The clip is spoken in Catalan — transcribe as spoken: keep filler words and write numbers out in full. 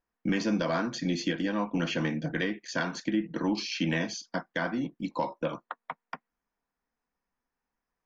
Més endavant s'iniciaria en el coneixement de grec, sànscrit, rus, xinès, accadi i copte.